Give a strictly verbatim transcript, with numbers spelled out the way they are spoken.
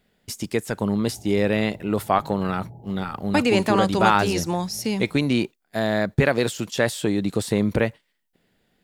dimestichezza con un mestiere lo fa con una, una, una Poi diventa un cultura di base. automatismo, sì. E quindi eh, per aver successo io dico sempre